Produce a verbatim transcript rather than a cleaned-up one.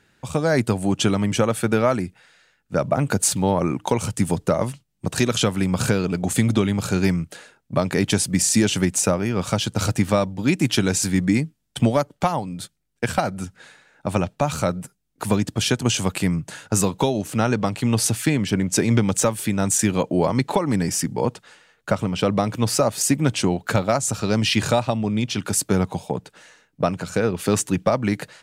אחרי ההתערבות של הממשל הפדרלי, והבנק עצמו על כל חטיבותיו, מתחיל עכשיו להימחר לגופים גדולים אחרים. בנק אייץ' אס בי סי השוויצרי רכש את החטיבה הבריטית של אס וי בי, תמורת פאונד, אחד. אבל הפחד כבר התפשט בשווקים. הזרקור הופנה לבנקים נוספים שנמצאים במצב פיננסי רעוע מכל מיני סיבות. כך למשל בנק נוסף, סיגנצ'ור, קרס אחרי משיכה המונית של כספי לקוחות. בנק אחר, פרסט ריפבליק,